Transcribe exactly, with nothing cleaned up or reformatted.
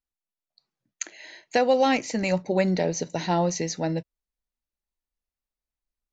There were lights in the upper windows of the houses when the